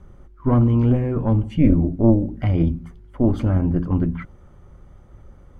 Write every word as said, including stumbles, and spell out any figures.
Running low on fuel, all eight force landed on the ground.